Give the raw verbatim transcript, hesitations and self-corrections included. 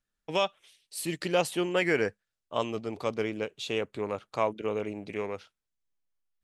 Hava sirkülasyonuna göre anladığım kadarıyla şey yapıyorlar, kaldırıyorlar, indiriyorlar.